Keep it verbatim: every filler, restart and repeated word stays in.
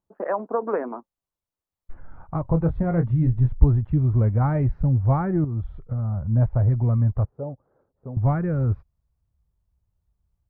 é um problema. Ah, quando a senhora diz dispositivos legais, são vários, uh, nessa regulamentação, são várias